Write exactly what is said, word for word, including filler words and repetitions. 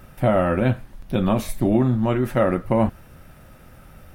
Fæle, denne stolen må du fæle på.